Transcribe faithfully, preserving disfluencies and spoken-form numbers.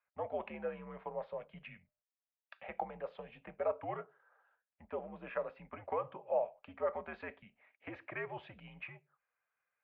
Não coloquei ainda nenhuma informação aqui de recomendações de temperatura. Então vamos deixar assim por enquanto. Ó, o que, que vai acontecer aqui? Reescreva o seguinte,